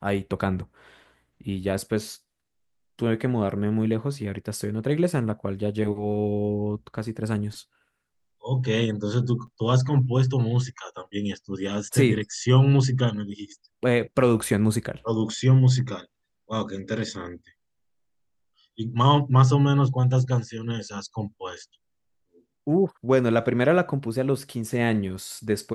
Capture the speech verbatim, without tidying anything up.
ahí tocando. Y ya después tuve que mudarme muy lejos y ahorita estoy en otra iglesia en la cual ya llevo casi tres años. Ok, entonces tú, tú has compuesto música también y estudiaste Sí, dirección musical, me dijiste. eh, producción musical. Producción musical. Wow, qué interesante. ¿Y más, más o menos cuántas canciones has compuesto? Uf, bueno, la primera la compuse a los quince años, después